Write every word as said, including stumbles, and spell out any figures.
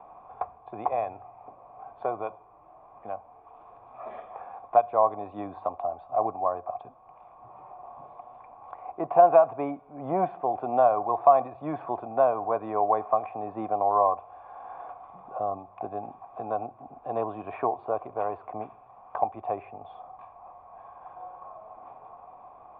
to the N, so that, you know, that jargon is used sometimes. I wouldn't worry about it. It turns out to be useful to know. We'll find it's useful to know whether your wave function is even or odd. Um, that in, in then enables you to short circuit various computations.